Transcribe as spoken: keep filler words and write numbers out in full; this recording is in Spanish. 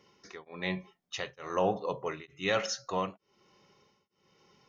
que unen Charleroi o Poitiers con